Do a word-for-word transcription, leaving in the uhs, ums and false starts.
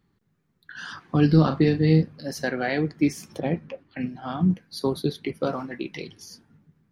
Although Abiwe survived this threat unharmed, sources differ on the details.